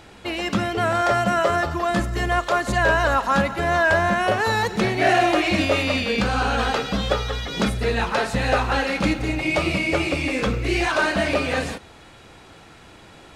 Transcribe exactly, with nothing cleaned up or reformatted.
بنارك وسط الحشا حرقتني بنارك وسط الحشا حرقتني ردي علي